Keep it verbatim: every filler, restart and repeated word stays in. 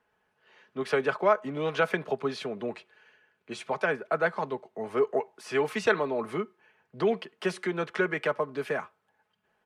Donc ça veut dire quoi? Ils nous ont déjà fait une proposition. Donc les supporters ils disent ah d'accord, donc on veut, on, c'est officiel maintenant, on le veut. Donc qu'est-ce que notre club est capable de faire?